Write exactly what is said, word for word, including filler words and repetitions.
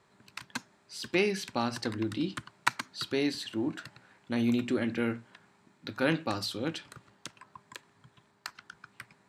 space passwd space root. Now you need to enter the current password.